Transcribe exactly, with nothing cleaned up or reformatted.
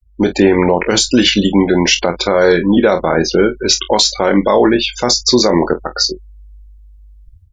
Mit dem nordöstlich liegenden Stadtteil Niederweisel ist Ostheim baulich fast zusammengewachsen.